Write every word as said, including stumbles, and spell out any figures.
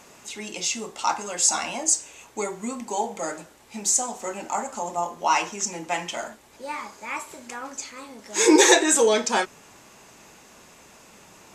three issue of Popular Science, where Rube Goldberg himself wrote an article about why he's an inventor. Yeah, that's a long time ago. That is a long time.